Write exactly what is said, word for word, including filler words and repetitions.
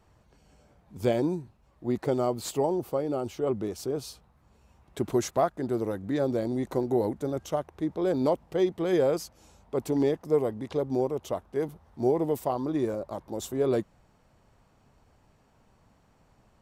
then we can have strong financial basis to push back into the rugby, and then we can go out and attract people in, not pay players, but to make the rugby club more attractive, more of a family atmosphere like